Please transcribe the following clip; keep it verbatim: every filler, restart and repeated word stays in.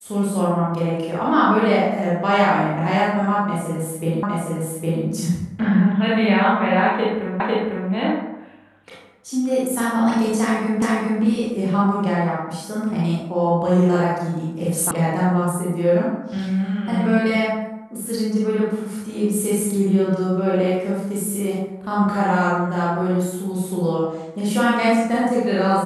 soru sormam gerekiyor ama böyle e, bayağı önemli. Hayat memat meselesi benim, meselesi benim için. Hadi ya, merak ettim, merak ettim ne? Şimdi sen bana geçen gün, her gün bir e, hamburger yapmıştın. Hani o bayılarak yediğim efsanelerden bahsediyorum. Hmm. Hani böyle ısırınca böyle puf diye bir ses geliyordu. Böyle köftesi tam kararında, böyle sulu sulu. Ya şu an gerçekten tekrar ağzımda